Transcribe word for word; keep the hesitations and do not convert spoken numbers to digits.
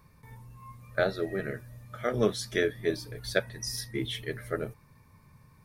As a winner, Carlos gave his acceptance speech in front of